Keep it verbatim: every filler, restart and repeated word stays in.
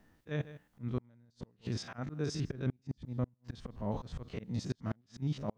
Und um ein solches handelt es sich bei der Medizinvermittlung des Verbrauchers vor Kenntnis des Mangels nicht aus.